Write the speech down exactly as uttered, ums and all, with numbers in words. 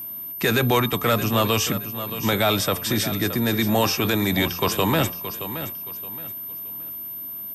Και δεν μπορεί το κράτος να δώσει μεγάλες αυξήσεις, γιατί είναι δημόσιο, δεν είναι ιδιωτικός τομέας.